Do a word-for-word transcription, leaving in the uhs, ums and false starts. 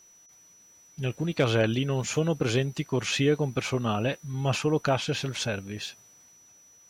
In alcuni caselli non sono presenti corsie con personale, ma solo casse self-service.